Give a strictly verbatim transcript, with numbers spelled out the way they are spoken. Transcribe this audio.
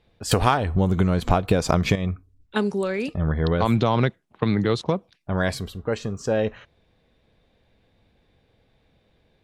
So hi, welcome to the Good Noise Podcast. I'm Shane. I'm Glory. And we're here with... I'm Dominic from the Ghost Club. And we're asking some questions. Say...